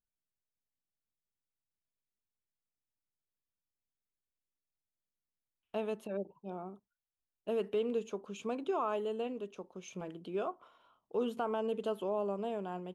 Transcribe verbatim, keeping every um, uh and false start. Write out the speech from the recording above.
Evet, evet ya. Evet, benim de çok hoşuma gidiyor. Ailelerin de çok hoşuna gidiyor. O yüzden ben de biraz o alana yönelmek